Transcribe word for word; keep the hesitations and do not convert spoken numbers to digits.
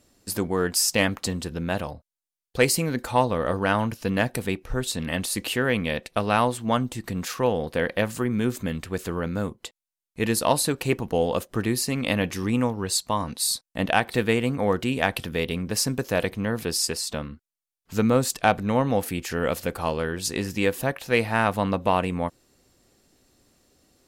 the words stamped into the metal. Placing the collar around the neck of a person and securing it allows one to control their every movement with the remote. It is also capable of producing an adrenal response and activating or deactivating the sympathetic nervous system. The most abnormal feature of the collars is the effect they have on the body more.